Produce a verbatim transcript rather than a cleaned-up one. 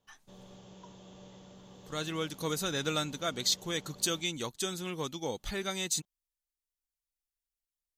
브라질 월드컵에서 네덜란드가 멕시코에 극적인 역전승을 거두고 팔 강에 진